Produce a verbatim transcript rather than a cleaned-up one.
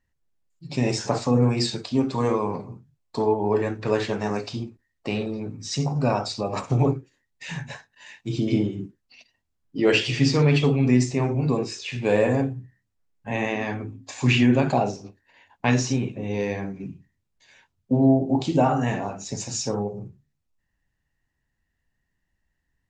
Que nem você tá falando isso aqui, eu tô, eu tô olhando pela janela aqui, tem cinco gatos lá na rua, e, e eu acho que dificilmente algum deles tem algum dono. Se tiver, é, fugiram da casa. Mas assim, é, o, o que dá, né, a sensação.